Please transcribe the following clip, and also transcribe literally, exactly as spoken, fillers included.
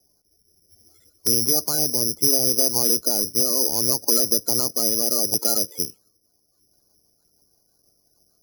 ନିଜ ପାଇଁ ବଞ୍ଚି ରହିବା ଭଳି କାର୍ଯ୍ୟ ଓ ଅନୁକୂଳ ବେତନ ପାଇବାର ଅଧିକାର ଅଛି।